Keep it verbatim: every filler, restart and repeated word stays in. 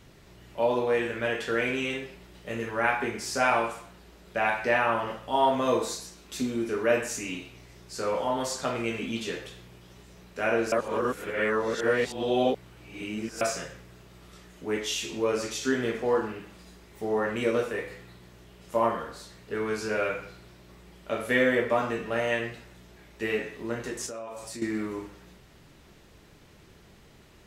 all the way to the Mediterranean, and then wrapping south back down almost to the Red Sea, so almost coming into Egypt. That is our Pharaoh, which was extremely important for Neolithic farmers. There was a, a very abundant land that lent itself to